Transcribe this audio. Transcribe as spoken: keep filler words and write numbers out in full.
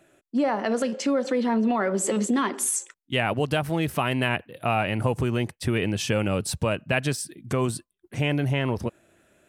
Yeah, it was like two or three times more. It was it was nuts. Yeah, we'll definitely find that uh, and hopefully link to it in the show notes. But that just goes hand in hand with what